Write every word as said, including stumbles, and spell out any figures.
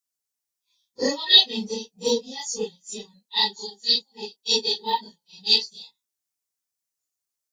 Probablemente debía su elección al consejo de Etelvano de Mercia.